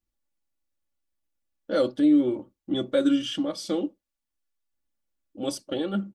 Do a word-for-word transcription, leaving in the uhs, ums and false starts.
É, eu tenho minha pedra de estimação, umas penas,